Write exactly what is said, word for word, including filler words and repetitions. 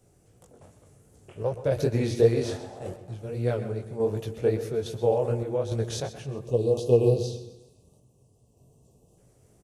A lot better these days. He was very young when he came over to play first of all, and he was an exceptional player, still is.